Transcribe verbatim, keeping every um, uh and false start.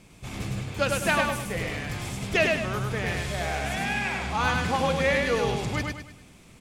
The South Stand Denver Fancast. I'm Colin Daniels with